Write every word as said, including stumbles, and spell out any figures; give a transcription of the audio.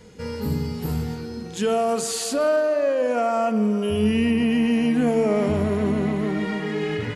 Just say I need her.